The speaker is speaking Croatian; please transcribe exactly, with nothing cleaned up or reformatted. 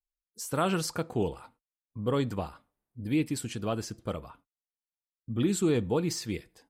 Stražarska kola, broj dva, dvije tisuće dvadeset prva. Blizu je bolji svijet.